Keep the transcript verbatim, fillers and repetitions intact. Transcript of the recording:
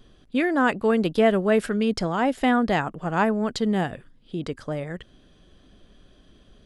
"You're not going to get away from me till I found out what I want to know," he declared.